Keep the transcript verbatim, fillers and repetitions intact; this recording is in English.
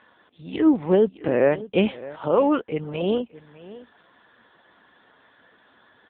You will burn a hole in me.